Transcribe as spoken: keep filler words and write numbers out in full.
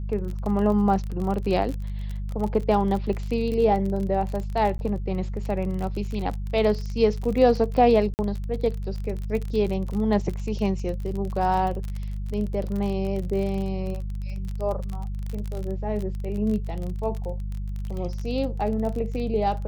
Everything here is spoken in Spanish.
que es como lo más primordial, como que te da una flexibilidad en donde vas a estar, que no tienes que estar en una oficina, pero sí es curioso que hay algunos proyectos que requieren como unas exigencias de lugar, de internet, de entorno, que entonces a veces te limitan un poco, como sí hay una flexibilidad,